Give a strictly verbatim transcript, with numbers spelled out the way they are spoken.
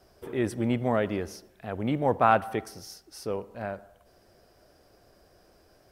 is we need more ideas. Uh, we need more bad fixes. So. Uh,